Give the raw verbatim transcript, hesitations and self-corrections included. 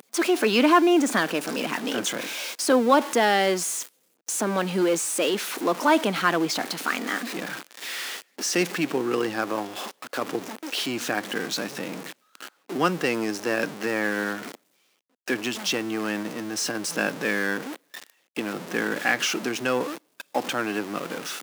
it's okay for you to have needs. It's not okay for me to have needs. That's right. So what does someone who is safe look like, and how do we start to find that? Yeah. Safe people really have a, a couple key factors, I think. One thing is that they're they're just genuine in the sense that they're, you know, they're actually, there's no alternative motive.